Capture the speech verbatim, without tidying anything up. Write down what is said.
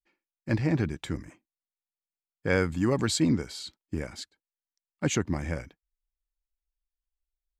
and handed it to me. "Have you ever seen this?" he asked. I shook my head.